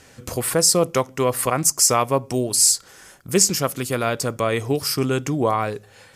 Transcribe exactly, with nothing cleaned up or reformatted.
Professor Doktor Franz Xaver Boos, wissenschaftlicher Leiter bei Hochschule Dual.